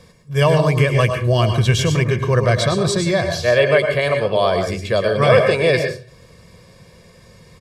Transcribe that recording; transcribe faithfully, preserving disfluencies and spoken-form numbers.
They'll only get like one because there's so many good quarterbacks. So I'm going to say yes. Yeah, they might cannibalize each other. And right. The other thing is,